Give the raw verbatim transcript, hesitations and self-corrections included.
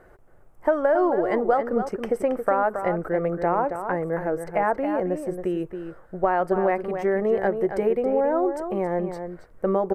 Hello, Hello and, welcome and welcome to Kissing, Kissing Frogs, Frogs and Grooming and Dogs. Dogs. I'm your host, your host Abby, Abby, and this is the wild and wacky, wacky journey of the dating, dating world, world and, and the mobile